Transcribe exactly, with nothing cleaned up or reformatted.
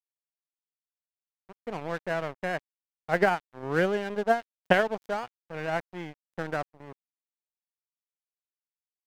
It's going to work out okay. I got really into that. Terrible shot, but it actually turned out to be